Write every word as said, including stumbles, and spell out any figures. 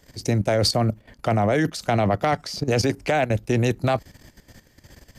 jos on kanava yksi, kanava kaksi ja sitten käännettiin niitä nappeja.